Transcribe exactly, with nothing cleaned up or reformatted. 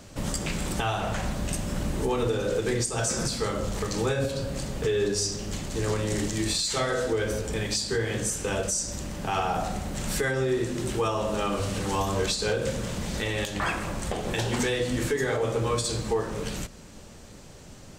Uh, one of the, the biggest lessons from, from Lift is, you know, when you, you start with an experience that's uh, fairly well known and well understood, and and you make you figure out what the most important